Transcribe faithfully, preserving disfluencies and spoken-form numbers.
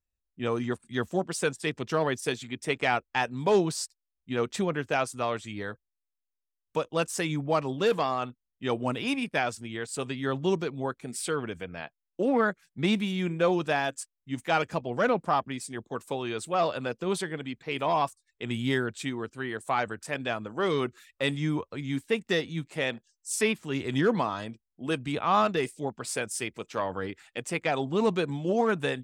You know, your your four percent state withdrawal rate says you could take out at most, you know, two hundred thousand dollars a year. But let's say you want to live on, you know, one hundred eighty thousand dollars a year so that you're a little bit more conservative in that. Or maybe you know that you've got a couple rental properties in your portfolio as well, and that those are going to be paid off in a year or two or three or five or ten down the road. And you you think that you can safely, in your mind, live beyond a four percent safe withdrawal rate and take out a little bit more than